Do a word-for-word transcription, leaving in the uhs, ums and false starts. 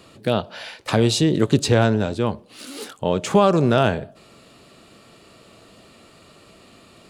그러니까 다윗이 이렇게 제안을 하죠. 어, 초하룻날